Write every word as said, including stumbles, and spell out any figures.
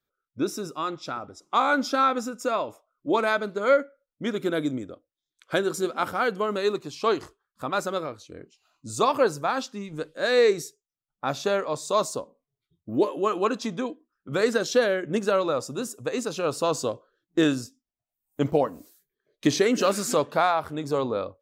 This is on Shabbos. On Shabbos itself, what happened to her? Mida keneged mida. Zochers Vashti ve'eis asher osasa. What what what did she do? Ve'eis asher nigzar aleh. So this ve'eis asher osasa is important. Kishem shasasa kach nigzar aleh.